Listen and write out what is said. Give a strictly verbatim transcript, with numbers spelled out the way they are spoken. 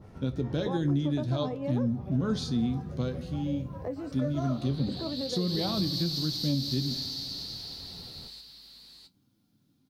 that the beggar needed help and mercy, but he didn't even give him it. So in reality, because the rich man didn't